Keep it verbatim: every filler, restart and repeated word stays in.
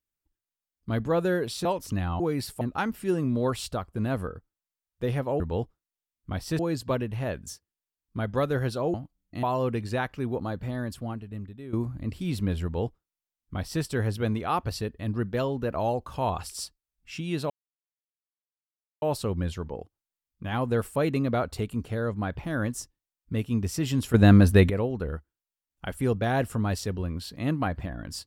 My brother Seltz now always, and I'm feeling more stuck than ever. They have always, my sister always butted heads. My brother has always followed exactly what my parents wanted him to do, and he's miserable. My sister has been the opposite and rebelled at all costs. She is also miserable. Now they're fighting about taking care of my parents, making decisions for them as they get older. I feel bad for my siblings and my parents.